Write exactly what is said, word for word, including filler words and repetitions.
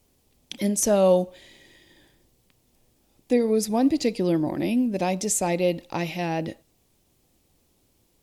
And so there was one particular morning that I decided I had